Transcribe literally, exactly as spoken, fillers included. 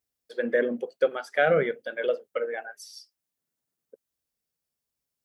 venderlo un poquito más caro y obtener las mejores ganancias.